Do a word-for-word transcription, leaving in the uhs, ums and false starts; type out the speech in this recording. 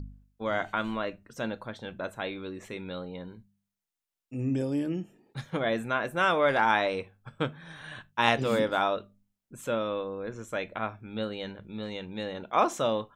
Where I'm like starting to question if that's how you really say million. Million? Right. It's not. It's not a word I I have to worry about. So it's just like a oh, million, million, million. Also,